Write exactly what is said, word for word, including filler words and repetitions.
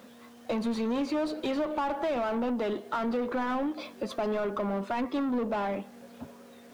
En sus inicios hizo parte de bandas del underground español como Franklin Blue Barry.